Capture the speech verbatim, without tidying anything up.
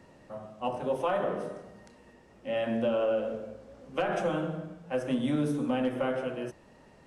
optical fibers. And uh, Vectron has been used to manufacture this